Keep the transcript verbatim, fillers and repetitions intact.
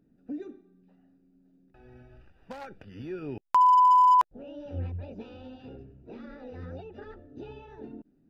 Will you? Fuck you. We represent the Lollipop Guild.